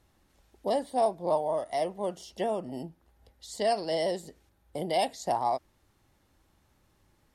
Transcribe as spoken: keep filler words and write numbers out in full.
Whistleblower Edward Snowden still lives in exile.